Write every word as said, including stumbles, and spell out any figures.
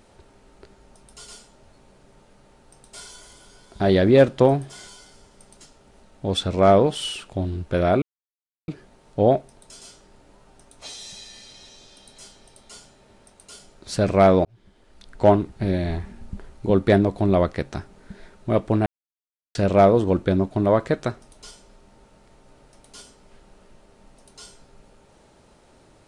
Ahí abierto o cerrados con pedal o cerrado con eh, golpeando con la baqueta. Voy a poner cerrados golpeando con la baqueta.